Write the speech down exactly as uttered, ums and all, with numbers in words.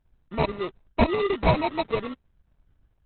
మరియు పన్నెండు డాలర్ల జరిమానా